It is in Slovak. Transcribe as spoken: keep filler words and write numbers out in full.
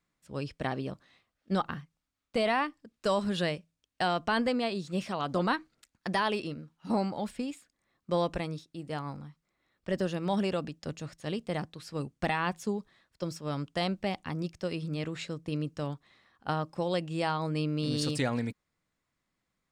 svojich pravidiel. No a teraz to, že pandémia ich nechala doma a dali im home office, bolo pre nich ideálne. Pretože mohli robiť to, čo chceli, teda tú svoju prácu v tom svojom tempe a nikto ich nerušil týmito uh, kolegiálnymi... sociálnymi